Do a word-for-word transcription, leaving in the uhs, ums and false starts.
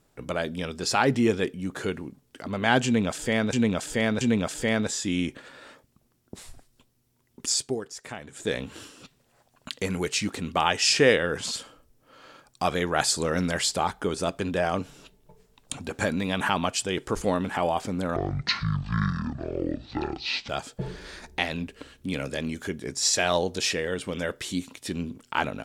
But I, you know, this idea that you could, I'm imagining a fan, imagining a fan, imagining a fantasy sports kind of thing in which you can buy shares of a wrestler and their stock goes up and down depending on how much they perform and how often they're on T V and all of that stuff. And, you know, then you could sell the shares when they're peaked and I don't know.